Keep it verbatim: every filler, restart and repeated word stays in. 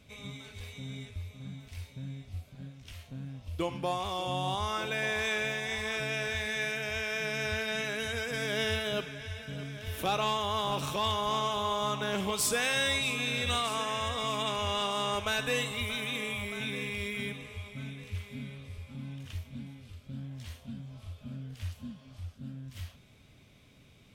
دنبال فراخان حسین آمدیم،